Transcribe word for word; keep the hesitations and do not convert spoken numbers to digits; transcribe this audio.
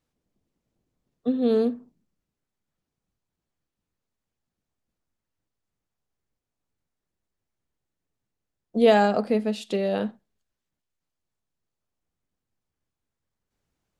Mhm. Ja, okay, verstehe.